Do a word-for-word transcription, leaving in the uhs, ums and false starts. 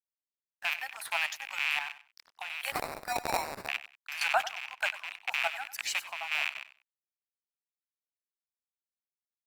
Pewnego słonecznego dnia Oliwier szukał połowę, gdy zobaczył grupę królików bawiących się w chowanego.